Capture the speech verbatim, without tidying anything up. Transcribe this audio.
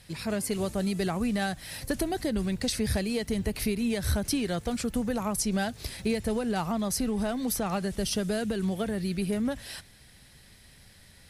الحرس الوطني بالعوينة تتمكن من كشف خلية تكفيرية خطيرة تنشط بالعاصمة يتولى عناصرها مساعدة الشباب المغرر بهم